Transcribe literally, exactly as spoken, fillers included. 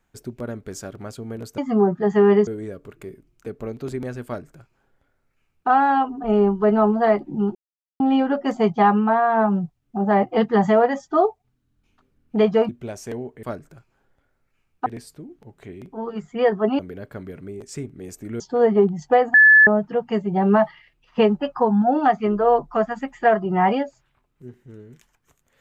tú para empezar más o menos El placer ver tu bebida? Porque de pronto sí me hace falta. Ah, eh, bueno, vamos a ver, un un libro que se llama, vamos a ver, El placebo eres tú, de El Joy. placebo es falta. ¿Eres tú? Ok. Uy, sí, es bonito, También a cambiar mi, sí, mi estilo de esto de Joy Dispenza. Otro que se llama Gente común haciendo cosas extraordinarias. Ujú.